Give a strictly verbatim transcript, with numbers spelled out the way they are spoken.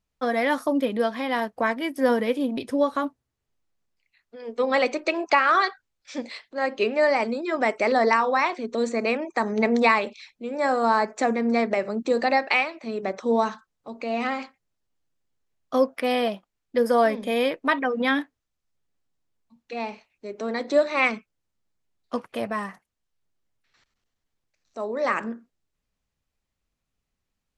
Ở đấy là không thể được hay là quá cái giờ đấy thì bị thua không? Ừ, tôi nghĩ là chắc chắn có. Rồi kiểu như là nếu như bà trả lời lâu quá thì tôi sẽ đếm tầm năm giây, nếu như ờ, sau năm giây bà vẫn chưa có đáp án thì bà thua. Ok ha. Ok, được rồi, Ừ, thế bắt đầu nhá. ok, thì tôi nói trước ha. Ok bà. Tủ lạnh.